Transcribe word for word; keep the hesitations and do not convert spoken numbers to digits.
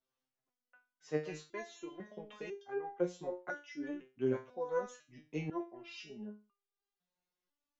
Cette espèce se rencontrait à l'emplacement actuel de la province du Henan en Chine.